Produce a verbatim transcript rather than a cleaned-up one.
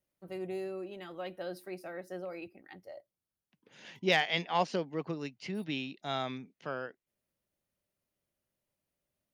Vudu, you know, like those free services, or you can rent it. Yeah, and also real quickly, Tubi, um, for